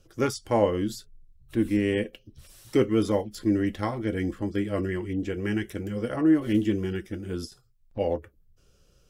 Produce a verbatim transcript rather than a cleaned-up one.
this pose to get good results in retargeting from the Unreal Engine mannequin. Now the Unreal Engine mannequin is odd.